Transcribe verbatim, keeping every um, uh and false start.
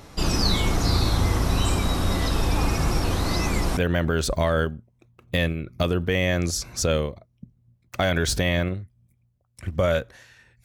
Their members are in other bands, so I understand, but